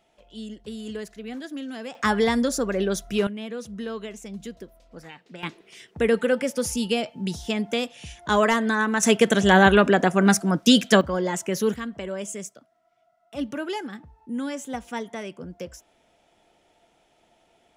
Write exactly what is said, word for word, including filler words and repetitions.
Y, y lo escribió en dos mil nueve hablando sobre los pioneros bloggers en YouTube. O sea, vean. Pero creo que esto sigue vigente. Ahora nada más hay que trasladarlo a plataformas como TikTok o las que surjan, pero es esto. El problema no es la falta de contexto.